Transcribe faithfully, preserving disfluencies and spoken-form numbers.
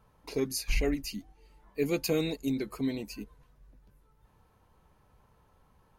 club's charity, Everton in the Community.